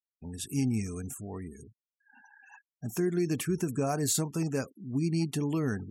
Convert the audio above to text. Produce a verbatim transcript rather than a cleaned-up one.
and is in you and for you. And thirdly, the truth of God is something that we need to learn.